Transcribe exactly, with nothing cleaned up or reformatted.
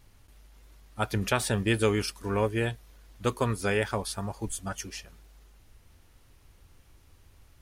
A tymczasem wiedzą już królowie, dokąd zajechał samochód z Maciusiem.